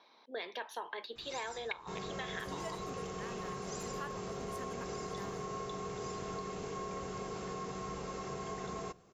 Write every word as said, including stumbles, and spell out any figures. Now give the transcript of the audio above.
เหมือนกับสองอาทิตย์ที่แล้วเลยเหรอที่มาหาหมอ